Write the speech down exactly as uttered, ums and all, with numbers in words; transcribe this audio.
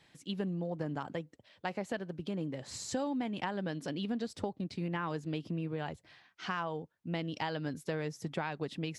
It's even more than that. Like, like I said at the beginning, there's so many elements, and even just talking to you now is making me realize how many elements there is to drag, which makes